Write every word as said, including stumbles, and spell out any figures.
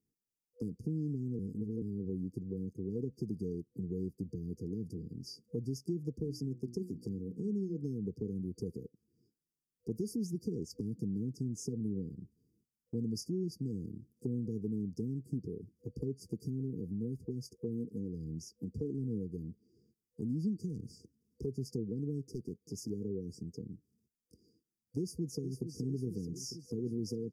And plan on an hour where you could walk right up to the gate and wave goodbye to loved ones, or just give the person at the ticket counter any old name to put on your ticket. But this was the case back in nineteen seventy-one, when a mysterious man, going by the name Dan Cooper, approached the counter of Northwest Orient Airlines in Portland, Oregon, and using cash, purchased a one-way ticket to Seattle, Washington. This would set off a chain of events that would result